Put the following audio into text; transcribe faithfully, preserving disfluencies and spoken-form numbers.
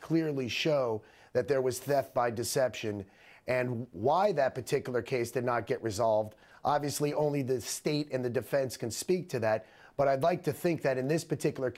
clearly show that there was theft by deception. And why that particular case did not get resolved, obviously only the state and the defense can speak to that. But I'd like to think that in this particular